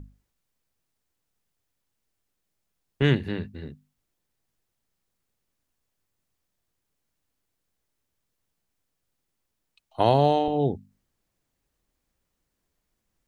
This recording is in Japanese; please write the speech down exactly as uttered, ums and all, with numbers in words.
うん、うん、うん。ああ、